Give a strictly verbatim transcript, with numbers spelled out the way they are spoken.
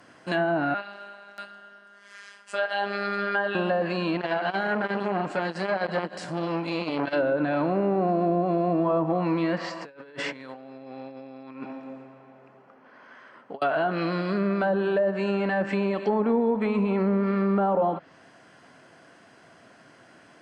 فأما الذين آمنوا فزادتهم إيمانا وهم يستبشرون وأما الذين في قلوبهم مرض